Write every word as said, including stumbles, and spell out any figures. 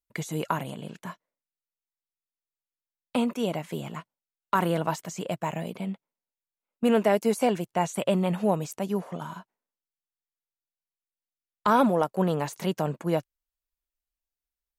kysyi Arielilta. En tiedä vielä, Ariel vastasi epäröiden. Minun täytyy selvittää se ennen huomista juhlaa. Aamulla kuningas Triton pujotti